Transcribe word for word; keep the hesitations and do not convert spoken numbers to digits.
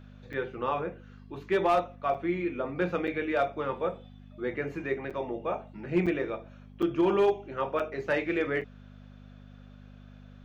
चुनाव है, उसके बाद काफी लंबे समय के लिए आपको यहाँ पर वैकेंसी देखने का मौका नहीं मिलेगा। तो जो लोग यहाँ पर एसआई के लिए वेट